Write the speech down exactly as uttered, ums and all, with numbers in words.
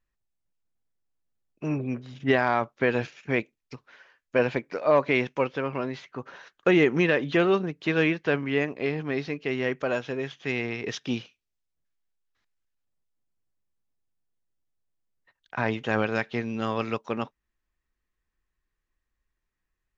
Mm, Ya, perfecto. Perfecto. Ok, es por tema urbanístico. Oye, mira, yo donde quiero ir también es, me dicen que allá hay para hacer este esquí. Ay, la verdad que no lo conozco.